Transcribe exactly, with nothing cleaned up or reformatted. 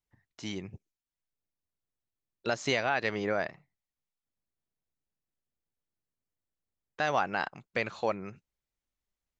จีนรัสเซียก็อาจจะมีด้วยไต้หวันอ่ะเป็นคน